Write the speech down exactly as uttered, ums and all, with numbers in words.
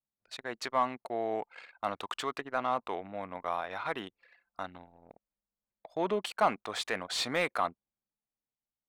私が一番こう、あの、特徴的だなと思うのが、やはり、あの、報道機関としての使命感